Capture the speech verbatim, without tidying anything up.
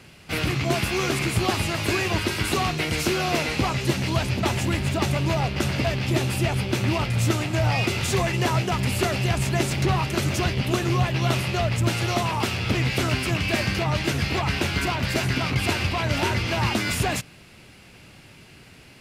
Time check,